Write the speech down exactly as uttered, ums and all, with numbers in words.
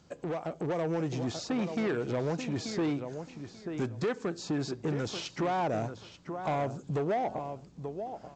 what I wanted you to see here is I want you to see the differences in the strata of the wall.